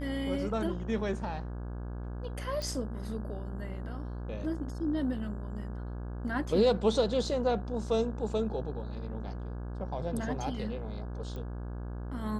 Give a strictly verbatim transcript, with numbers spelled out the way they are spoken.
我知道你一定会猜。一开始不是国内的，对，那现在变成国内的拿铁？不是不是，就现在不分不分国不国内那种感觉，就好像你说拿铁这种也不是。嗯，